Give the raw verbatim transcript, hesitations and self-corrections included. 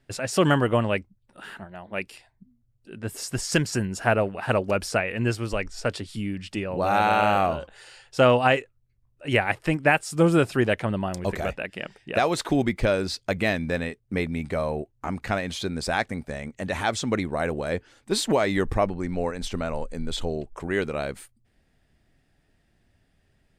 I still remember going to like, I don't know, like the the Simpsons had a had a website, and this was like such a huge deal. Wow. Uh, so I, yeah, I think that's those are the three that come to mind when we okay. think about that camp. Yeah. That was cool because again, then it made me go, I'm kind of interested in this acting thing, and to have somebody right away. This is why you're probably more instrumental in this whole career that I've